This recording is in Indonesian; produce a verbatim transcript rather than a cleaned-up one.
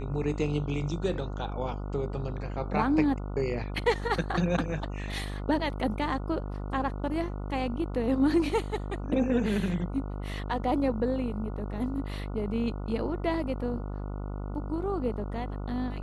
murid yang nyebelin juga dong Kak waktu teman Kakak praktek banget gitu ya. banget kan Kak, aku karakternya kayak gitu emang. Agak nyebelin gitu kan. Jadi ya udah gitu, Bu Guru gitu kan, eh,